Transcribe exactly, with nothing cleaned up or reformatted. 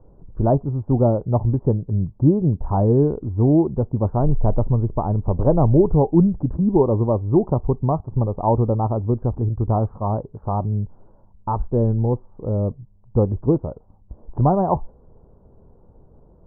Vielleicht ist es sogar noch ein bisschen im Gegenteil so, dass die Wahrscheinlichkeit, dass man sich bei einem Verbrenner Motor und Getriebe oder sowas so kaputt macht, dass man das Auto danach als wirtschaftlichen Totalschaden abstellen muss, äh, deutlich größer ist. Zumal man ja auch